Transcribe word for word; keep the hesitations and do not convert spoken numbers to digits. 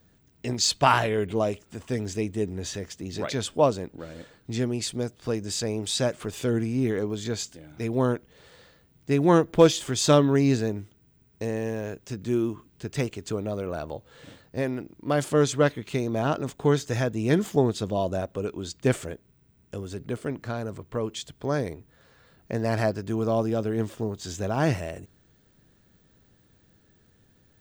inspired like the things they did in the sixties. It right. just wasn't. Right. Jimmy Smith played the same set for thirty years. It was just yeah. they weren't they weren't pushed for some reason uh, to do to take it to another level. Yeah. And my first record came out, and of course they had the influence of all that, but it was different. It was a different kind of approach to playing, and that had to do with all the other influences that I had.